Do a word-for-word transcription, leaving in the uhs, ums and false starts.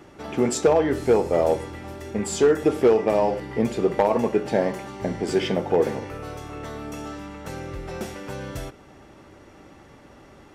To install your fill valve, insert the fill valve into the bottom of the tank and position accordingly.